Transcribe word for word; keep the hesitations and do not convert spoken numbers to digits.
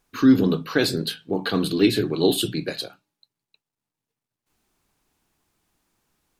improve on the present, what comes later will also be better.